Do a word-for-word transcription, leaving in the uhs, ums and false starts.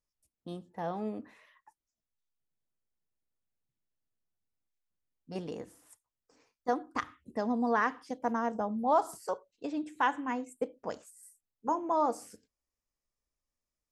Então, beleza. Então tá. Então vamos lá, que já tá na hora do almoço e a gente faz mais depois. Bom almoço!